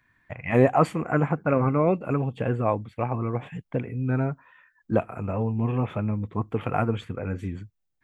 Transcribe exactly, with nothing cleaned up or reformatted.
يعني اصلا انا حتى لو هنقعد انا ما كنتش عايز اقعد بصراحه ولا اروح في حته، لان انا لا، انا اول مره فانا متوتر، فالقعده مش هتبقى لذيذه.